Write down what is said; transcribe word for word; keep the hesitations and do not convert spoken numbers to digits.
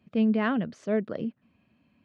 thing down absurdly.